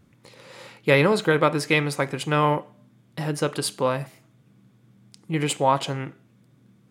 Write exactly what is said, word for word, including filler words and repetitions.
Yeah, you know what's great about this game is like there's no heads-up display. You're just watching